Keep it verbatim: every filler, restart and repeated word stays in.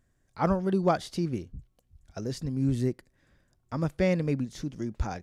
I don't really watch T V. I listen to music. I'm a fan of maybe two, three podcasts.